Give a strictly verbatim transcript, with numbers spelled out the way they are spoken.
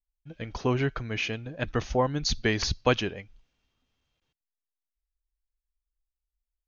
Enclosure Commission, and performance-based budgeting.